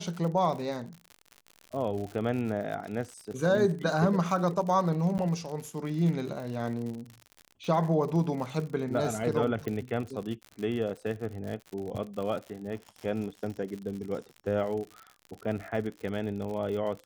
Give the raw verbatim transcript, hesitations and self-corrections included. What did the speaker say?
شكل بعض يعني. اه وكمان ناس زائد فرنسي اهم كده. حاجة طبعا ان هم مش عنصريين للأ- يعني شعب ودود ومحب لا انا للناس عايز كده اقول لك ان وبيحب. كام صديق ليا سافر هناك وقضى وقت هناك، كان مستمتع جدا بالوقت بتاعه، وكان حابب كمان ان هو يقعد